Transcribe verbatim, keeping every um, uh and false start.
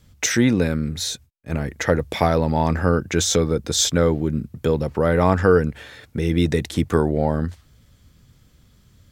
tree limbs and I tried to pile them on her just so that the snow wouldn't build up right on her and maybe they'd keep her warm.